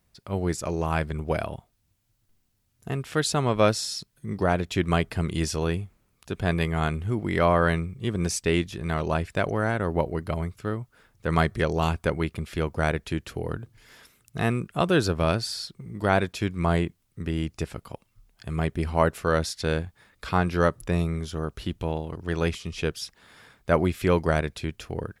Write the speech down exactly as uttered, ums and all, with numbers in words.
always alive and well. And for some of us, gratitude might come easily, depending on who we are and even the stage in our life that we're at or what we're going through. There might be a lot that we can feel gratitude toward. And others of us, gratitude might be difficult. It might be hard for us to conjure up things or people or relationships that we feel gratitude toward.